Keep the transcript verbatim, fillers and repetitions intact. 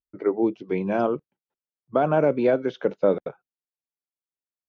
rebuig veïnal va anar aviat descartada.